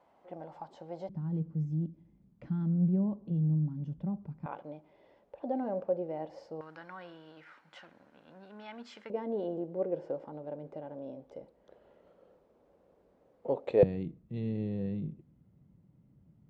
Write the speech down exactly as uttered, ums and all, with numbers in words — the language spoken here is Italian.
me lo faccio vegetale così cambio e non mangio troppa carne. Però da noi è un po' diverso, da noi, cioè, i miei amici vegani il burger se lo fanno veramente raramente. Ok, e